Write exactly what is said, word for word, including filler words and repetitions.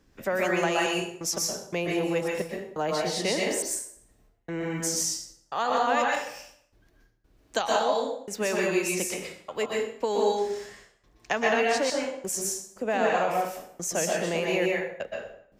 very, very late on social media with relationships. And I like the old is where we used to keep with people. And we don't actually talk about it on social media.